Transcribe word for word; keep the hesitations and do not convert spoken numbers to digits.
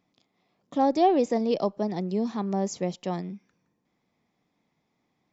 Claudia recently opened a new Hummus Restaurant